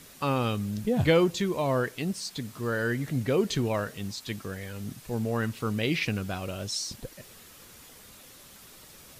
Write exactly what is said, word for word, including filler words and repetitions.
Um, yeah. Go to our Instagram. You can go to our Instagram for more information about us.